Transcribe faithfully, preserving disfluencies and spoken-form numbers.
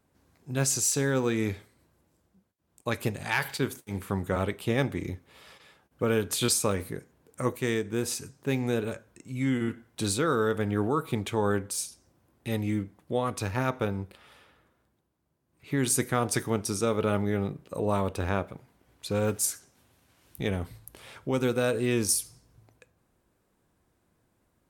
necessarily like an active thing from God. It can be, but it's just like, okay, this thing that you deserve and you're working towards and you want to happen, here's the consequences of it. I'm going to allow it to happen. So that's, you know, whether that is